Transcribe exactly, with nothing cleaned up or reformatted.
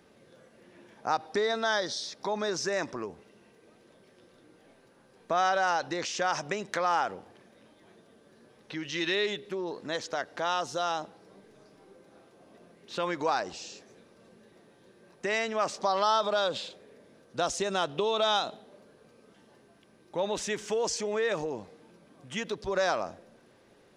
Apenas como exemplo, para deixar bem claro que o direito nesta casa são iguais. Tenho as palavras da senadora como se fosse um erro dito por ela.